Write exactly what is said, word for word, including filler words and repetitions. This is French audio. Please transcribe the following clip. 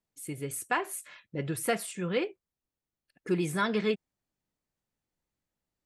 ces espaces, bah, de s'assurer que les ingrédients